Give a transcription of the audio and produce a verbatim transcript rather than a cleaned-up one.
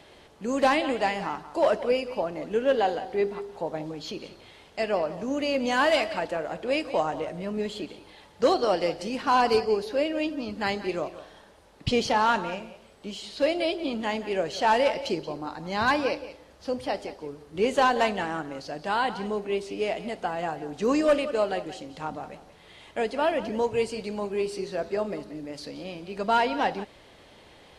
လူတိုင်းလူတိုင်းဟာကိုယ့်အတွေးခေါ်နဲ့လွတ်လွတ်လပ်လပ်တွေးခေါ်ပိုင်ခွင့်ရှိတယ်အဲ့တော့လူတွေများတဲ့အခါကျတော့အတွေးခေါ်ရလေအမျိုးမျိုးရှိတယ်သို့တော်လည်းဒီဟာတွေကိုဆွေးနွေးညှိနှိုင်းပြီးတော့အဖြေရှာရမယ်ဒီဆွေးနွေးညှိနှိုင်းပြီးတော့ရှာတဲ့အဖြေပေါ်မှာအများရဲ့ဆုံးဖြတ်ချက်ကိုလေးစားလိုက်နိုင်ရမယ်ဆိုတာဒါကဒီမိုကရေစီရဲ့အနှစ်သာရလို့ရိုးရိုးလေးပြောလိုက်လို့ရှိရင်ဒါပါပဲအဲ့တော့ကျမတို့ဒီမိုကရေစီဒီမိုကရေစီဆိုတာပြောမယ်ဆိုရင်ဒီကမ္ဘာကြီးမှာ